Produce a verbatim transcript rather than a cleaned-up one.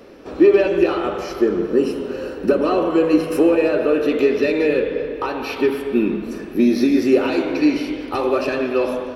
Wir werden ja abstimmen, nicht? Da brauchen wir nicht vorher solche Gesänge anstiften, wie Sie sie eigentlich, aber wahrscheinlich noch